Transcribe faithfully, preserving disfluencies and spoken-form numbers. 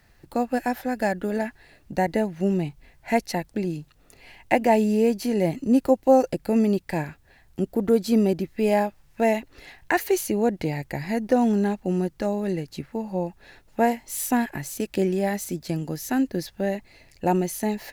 Dukɔ ƒe aflaga ɖola da ɖe ŋu me hetsa kplii. Egayi edzi le Nikopol Ekumenika ŋkuɖodzimeɖiƒea ƒe afi si woɖe aga hedo ŋu na ƒometɔwo le dziƒoxɔ ƒe sã asiekɛlia si dze ŋgɔ Santos ƒe lãmesẽ